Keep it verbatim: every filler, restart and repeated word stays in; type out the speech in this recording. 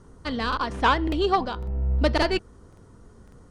आसान नहीं होगा, बता दे।